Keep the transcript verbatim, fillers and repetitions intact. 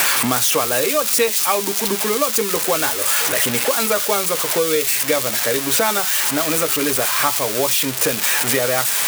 masuala yote au dukuduku lolote mlokuwa nalo. Lakini kwanza kwanza kwa wewe governor, karibu sana, na unaweza kueleza hapa Washington ziara yako